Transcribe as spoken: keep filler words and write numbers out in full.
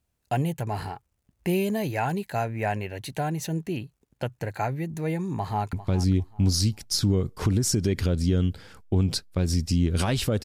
अन्यतमः तेन यानि काव्यानि रचितानि सन्ति तत्र काव्यद्वयं महाकाव्यम्. Weil sie Musik zur Kulisse degradieren und weil sie die Reichweite